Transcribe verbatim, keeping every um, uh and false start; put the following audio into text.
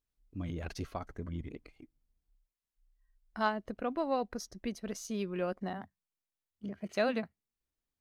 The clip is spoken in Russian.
мои артефакты, мои реликвии. А ты пробовал поступить в России в лётное? Или хотел ли?